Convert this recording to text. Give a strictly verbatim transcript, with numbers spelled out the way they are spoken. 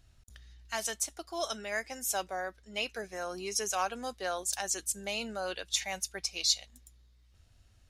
As a typical American suburb, Naperville uses automobiles as its main mode of transportation.